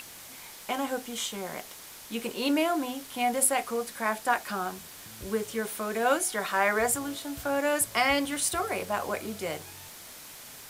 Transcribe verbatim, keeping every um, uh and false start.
and I hope you share it. You can email me, Candace at cruelty craft dot com, with your photos, your high resolution photos, and your story about what you did.